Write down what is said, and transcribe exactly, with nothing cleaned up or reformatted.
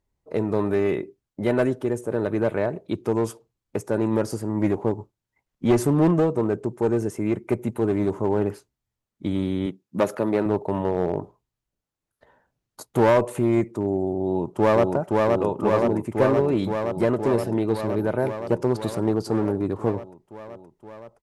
en donde ya nadie quiere estar en la vida real y todos están inmersos en un videojuego. Y es un mundo donde tú puedes decidir qué tipo de videojuego eres. Y vas cambiando como tu outfit, tu, tu avatar, tu avatar, lo, lo vas modificando y ya no tienes amigos en la vida real, ya todos tus amigos son en el videojuego.